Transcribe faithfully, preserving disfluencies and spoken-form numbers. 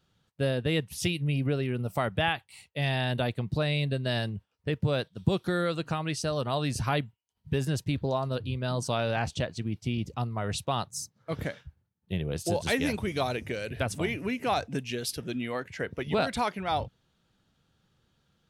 the they had seated me really in the far back, and I complained, and then they put the booker of the Comedy Cell and all these high business people on the email, so I asked ChatGPT on my response. Okay. Anyways. Well, just, I yeah. think we got it good. That's fine. We, we got the gist of the New York trip, but you well, were talking about